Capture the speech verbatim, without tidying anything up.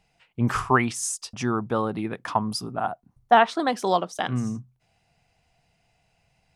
increased durability that comes with that. That actually makes a lot of sense. Mm.